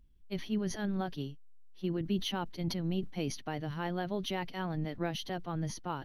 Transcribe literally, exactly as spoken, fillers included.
If he was unlucky, he would be chopped into meat paste by the high-level Jack Allen that rushed up on the spot.